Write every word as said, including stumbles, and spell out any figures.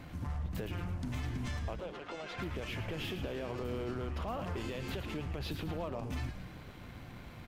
Putain, je... Attends, mais comment expliquer? Je suis caché derrière le, le train et il y a une tire qui vient de passer tout droit là.